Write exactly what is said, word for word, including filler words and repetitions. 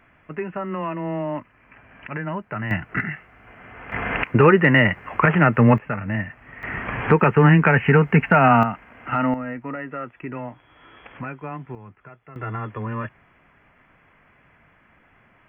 おてんさんのあのあれ治ったね。道理でね、おかしいなと思ってたらね、どっかその辺から拾ってきたあのエコライザー付きのマイクアンプを使ったんだなと思いました。